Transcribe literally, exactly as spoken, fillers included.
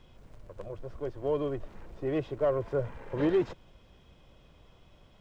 Потому что сквозь воду ведь все вещи кажутся увеличенными.